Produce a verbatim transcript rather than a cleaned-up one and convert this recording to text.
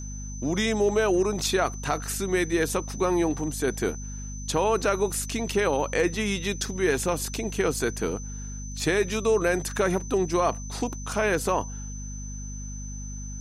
우리 몸의 오른 치약 닥스메디에서 구강용품 세트, 저자극 스킨케어 에지이지 투비에서 스킨케어 세트, 제주도 렌트카 협동조합 쿱카에서